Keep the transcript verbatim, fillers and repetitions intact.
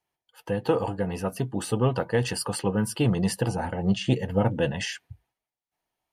V této organizaci působil také československý ministr zahraničí Edvard Beneš.